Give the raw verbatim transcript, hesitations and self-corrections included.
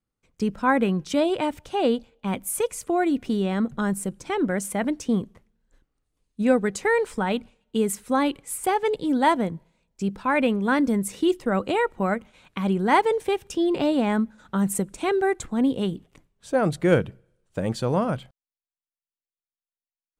departing J F K at six forty p m on September seventeenth. Your return flight is Flight seven eleven, departing London's Heathrow Airport at eleven fifteen a m on September twenty-eighth. Sounds good. Thanks a lot.